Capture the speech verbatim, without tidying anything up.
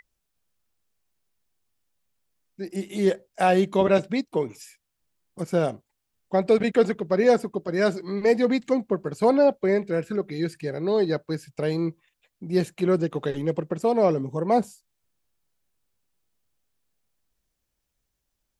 Y, y ahí cobras bitcoins. O sea, ¿cuántos bitcoins ocuparías? Ocuparías medio bitcoin por persona, pueden traerse lo que ellos quieran, ¿no? Y ya pues se traen diez kilos de cocaína por persona o a lo mejor más.